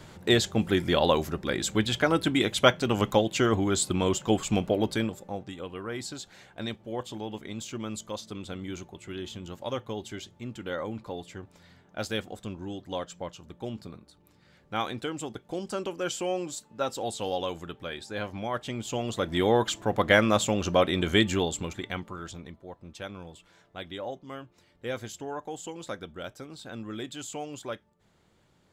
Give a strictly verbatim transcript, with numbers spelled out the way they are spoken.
is completely all over the place, which is kind of to be expected of a culture who is the most cosmopolitan of all the other races and imports a lot of instruments, customs and musical traditions of other cultures into their own culture, as they have often ruled large parts of the continent. Now, in terms of the content of their songs, that's also all over the place. They have marching songs like the Orcs, propaganda songs about individuals, mostly emperors and important generals, like the Altmer. They have historical songs like the Bretons, and religious songs like